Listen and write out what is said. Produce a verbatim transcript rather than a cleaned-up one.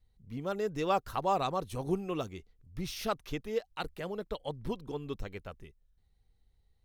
বিমানে দেওয়া খাবার আমার জঘন্য লাগে। বিস্বাদ খেতে আর কেমন একটা অদ্ভুত গন্ধ থাকে তাতে।